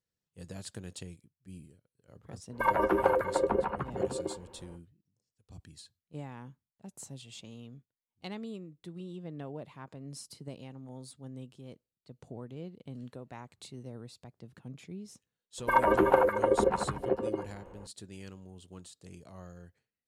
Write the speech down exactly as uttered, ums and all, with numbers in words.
yeah, that's going to take be a, a, precedent. a, a, precedent, a yeah. predecessor to the puppies. Yeah, that's such a shame. And I mean, do we even know what happens to the animals when they get deported and go back to their respective countries? So we don't know specifically what happens to the animals once they are